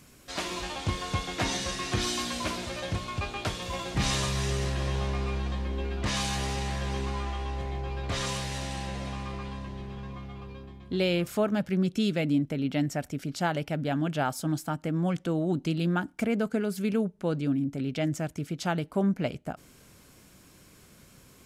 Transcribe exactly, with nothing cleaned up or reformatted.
Le forme primitive di intelligenza artificiale che abbiamo già sono state molto utili, ma credo che lo sviluppo di un'intelligenza artificiale completa